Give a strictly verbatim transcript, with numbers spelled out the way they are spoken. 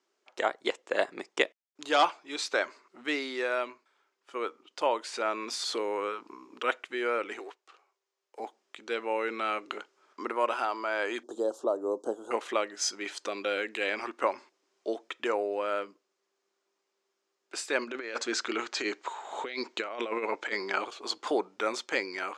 Ja, jättemycket. Ja, just det. Vi, för ett tag sedan så drack vi öl ihop. Och det var ju när det var det här med Y P G-flaggor och P K K-flaggsviftande grejen höll på. Och då bestämde vi att vi skulle typ skänka alla våra pengar, alltså poddens pengar,